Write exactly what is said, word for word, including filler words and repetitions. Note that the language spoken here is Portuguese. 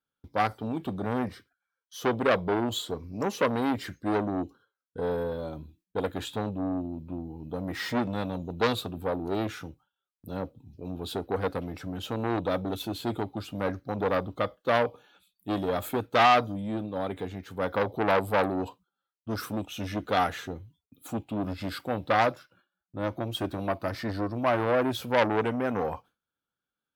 impacto muito grande sobre a Bolsa, não somente pelo, é, pela questão do, do, da mexida, né, na mudança do valuation, né, como você corretamente mencionou, o W C C, que é o custo médio ponderado do capital, ele é afetado e na hora que a gente vai calcular o valor dos fluxos de caixa futuros descontados, né, como você tem uma taxa de juros maior, esse valor é menor.